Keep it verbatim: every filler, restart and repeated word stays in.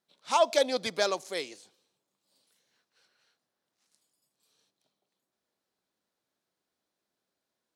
How can you develop faith?